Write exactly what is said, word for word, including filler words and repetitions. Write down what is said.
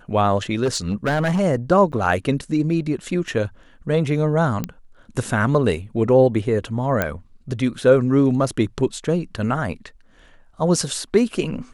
while she listened, ran ahead dog-like into the immediate future, ranging around. The family would all be here tomorrow. The Duke's own room must be put straight tonight. I was speaking